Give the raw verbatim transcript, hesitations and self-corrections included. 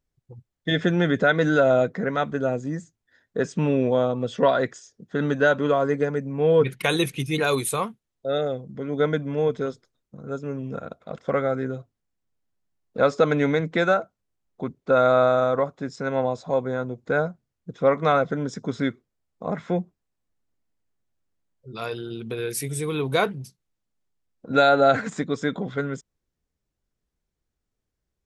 في فيلم بيتعمل آه، كريم عبد العزيز، اسمه آه، مشروع اكس. الفيلم ده بيقولوا عليه جامد موت. بتكلف كتير قوي صح؟ اه بيقولوا جامد موت يا اسطى، لازم اتفرج عليه ده. يا اسطى من يومين كده كنت آه، رحت السينما مع اصحابي يعني وبتاع، اتفرجنا على فيلم سيكو سيكو، عارفه؟ لا، ال- السيكو سيكو اللي بجد. لا لا سيكو سيكو فيلم.